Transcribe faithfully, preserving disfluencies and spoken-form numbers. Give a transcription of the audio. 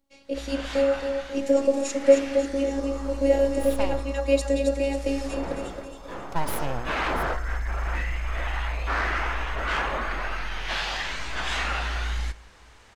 Egipto y todo como súper súper cuidado, muy cuidado, entonces me imagino que esto es lo que hace Egipto. Pues sí.